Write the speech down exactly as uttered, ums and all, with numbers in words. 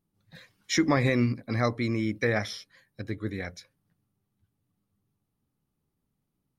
Sut mae hyn yn helpu ni deall y digwyddiad?